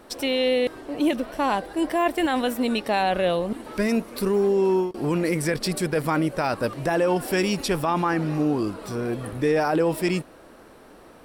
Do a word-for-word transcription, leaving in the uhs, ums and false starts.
Ești educat. În carte n-am văzut nimic rău. Pentru un exercițiu de vanitate, de a le oferi ceva mai mult, de a le oferi